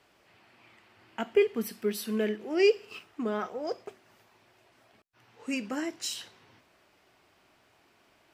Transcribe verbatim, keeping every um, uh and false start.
Apil po sa personal. Uy, maot. Huy, batch.